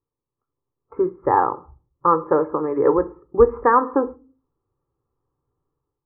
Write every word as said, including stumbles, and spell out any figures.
to sell on social media, which which sounds so